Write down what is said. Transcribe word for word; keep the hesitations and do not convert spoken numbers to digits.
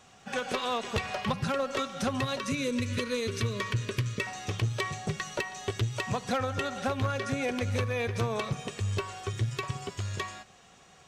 मखण ॾुध माझी निकिरे थो मखण ॾुध माझी निकिरे थो